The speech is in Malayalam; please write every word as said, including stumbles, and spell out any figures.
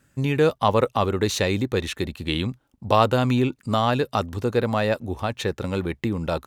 പിന്നീട് അവർ അവരുടെ ശൈലി പരിഷ്കരിക്കുകയും ബാദാമിയിൽ നാല് അത്ഭുതകരമായ ഗുഹാക്ഷേത്രങ്ങൾ വെട്ടിയുണ്ടാക്കുകയും ചെയ്തു.